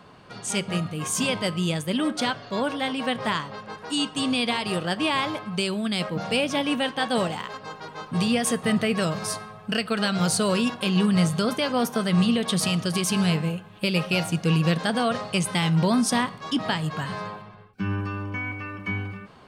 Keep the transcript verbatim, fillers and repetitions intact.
setenta y siete días de lucha por la libertad. Itinerario radial de una epopeya libertadora. Día setenta y dos. Recordamos hoy, el lunes dos de agosto de mil ochocientos diecinueve. El ejército libertador está en Bonza y Paipa.